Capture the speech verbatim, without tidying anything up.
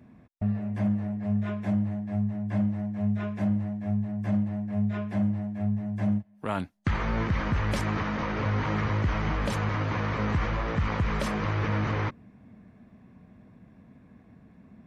Run.